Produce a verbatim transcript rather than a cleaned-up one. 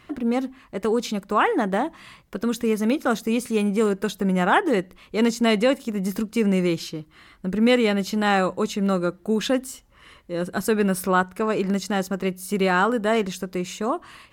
Например, это очень актуально, да, потому что я заметила, что если я не делаю то, что меня радует, я начинаю делать какие-то деструктивные вещи. Например, я начинаю очень много кушать, особенно сладкого, или начинаю смотреть сериалы, да, или что-то еще.